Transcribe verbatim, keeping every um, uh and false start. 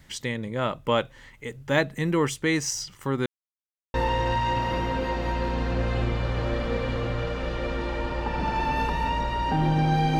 standing up. But it, that indoor space for the